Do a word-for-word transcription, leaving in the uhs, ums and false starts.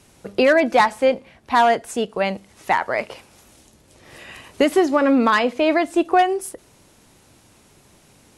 Iridescent palette sequin fabric. This is one of my favorite sequins.